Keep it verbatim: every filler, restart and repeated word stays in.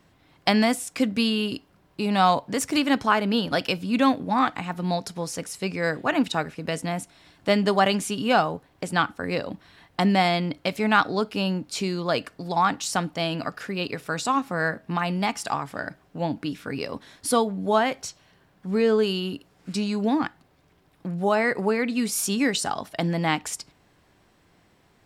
And this could be, you know, this could even apply to me. Like, if you don't want, I have a multiple six-figure wedding photography business, then the wedding C E O is not for you. And then if you're not looking to like launch something or create your first offer, my next offer won't be for you. So what really do you want? Where where do you see yourself in the next